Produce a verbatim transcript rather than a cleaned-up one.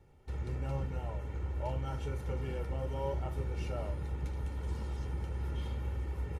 No, no. All matches could be available after the show.